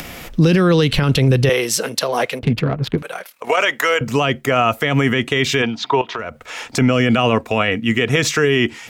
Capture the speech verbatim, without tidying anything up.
literally counting the days until I can teach her how to scuba dive. What a good like uh, family vacation school trip to Million Dollar Point. You get history,